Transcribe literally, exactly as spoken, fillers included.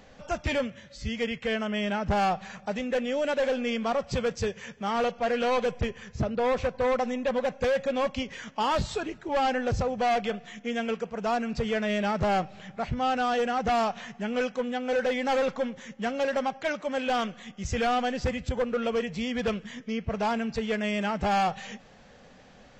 ത്തിലും സ്വീകരിക്കണമേ നാഥ. അതിന്റെ ന്യൂനതകൾ നീ മറച്ചു വെച്ച് നാളെ പരലോകത്ത് സന്തോഷത്തോടെ നിന്റെ മുഖത്തേക്ക് നോക്കി ആസ്വദിക്കുവാനുള്ള സൗഭാഗ്യം നീ ഞങ്ങൾക്ക് പ്രദാനം ചെയ്യണേ നാഥ. റഹ്മാനായ നാഥ, ഞങ്ങൾക്കും ഞങ്ങളുടെ ഇണകൾക്കും ഞങ്ങളുടെ മക്കൾക്കുമെല്ലാം ഇസ്ലാം അനുസരിച്ചുകൊണ്ടുള്ള ഒരു ജീവിതം നീ പ്രദാനം ചെയ്യണേ നാഥ.